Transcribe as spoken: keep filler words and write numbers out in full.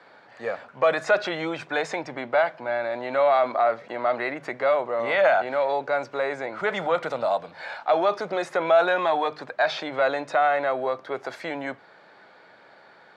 Yeah. But it's such a huge blessing to be back, man. And you know, I'm I've, you know, I'm ready to go, bro. Yeah. You know, all guns blazing. Who have you worked with on the album? I worked with Mister Mullum. I worked with Ashley Valentine. I worked with a few new